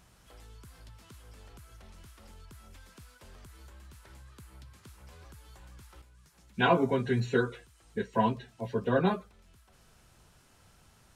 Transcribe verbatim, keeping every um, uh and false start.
Now we're going to insert the front of our door knob.